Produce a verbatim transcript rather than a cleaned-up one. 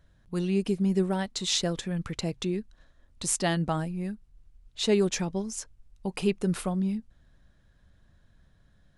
Will you give me the right to shelter and protect you, to stand by you, share your troubles, or keep them from you?